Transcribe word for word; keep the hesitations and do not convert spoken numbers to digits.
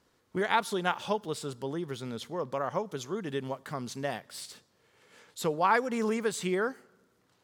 We are absolutely not hopeless as believers in this world, but our hope is rooted in what comes next. So why would he leave us here?